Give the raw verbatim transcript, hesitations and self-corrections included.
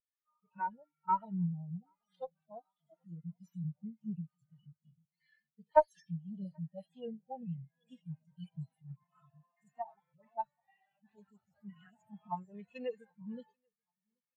tháng 다른 sotto sapere che sono tutti differenti. Il fatto che dire che la sensazione ist nicht Ich finde, es ist nicht